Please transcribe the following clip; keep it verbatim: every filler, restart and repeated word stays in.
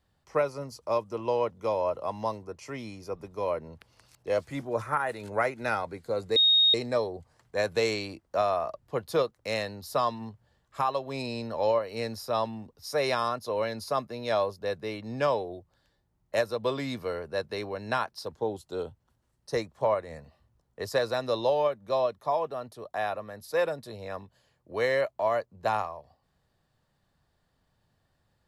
presence of the Lord God among the trees of the garden. There are people hiding right now because they, they know that they uh, partook in some Halloween or in some seance or in something else that they know as a believer that they were not supposed to take part in. It says, and the Lord God called unto Adam and said unto him, where art thou?